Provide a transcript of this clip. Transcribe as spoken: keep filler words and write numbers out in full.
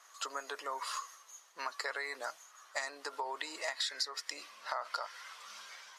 instrumental of Macarena and the body actions of the haka.